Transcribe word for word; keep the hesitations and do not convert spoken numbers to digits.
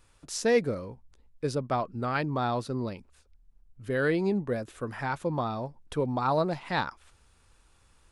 sago is about nine miles in length, varying in breadth from half a mile to a mile and a half.